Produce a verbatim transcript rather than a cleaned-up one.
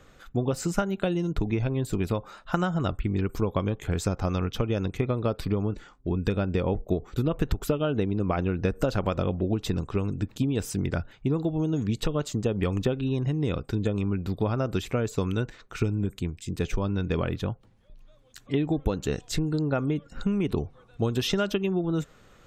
뭔가 스산이 깔리는 독의 향연 속에서 하나하나 비밀을 풀어가며 결사 단어를 처리하는 쾌감과 두려움은 온데간데 없고 눈앞에 독사가를 내미는 마녀를 냈다 잡아다가 목을 치는 그런 느낌이었습니다. 이런 거 보면은 위쳐가 진짜 명작이긴 했네요. 등장인물 누구 하나도 싫어할 수 없는 그런 느낌 진짜 좋았는데 말이죠. 일곱 번째, 친근감 및 흥미도. 먼저 신화적인 부분은